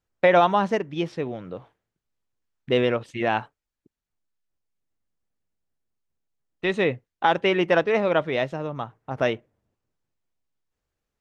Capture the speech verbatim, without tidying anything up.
Pero vamos a hacer diez segundos de velocidad. Sí, sí. Arte, literatura y geografía, esas dos más. Hasta ahí.